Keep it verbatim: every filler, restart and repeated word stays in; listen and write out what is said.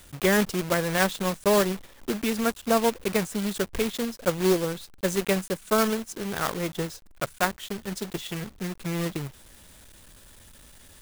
guaranteed by the national authority, would be as much leveled against the usurpations of rulers as against the ferments and outrages of faction and sedition in the community.